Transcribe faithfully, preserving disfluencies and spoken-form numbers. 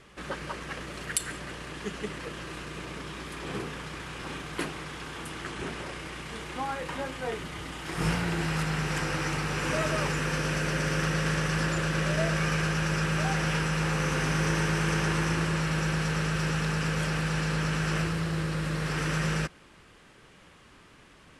Try it gently.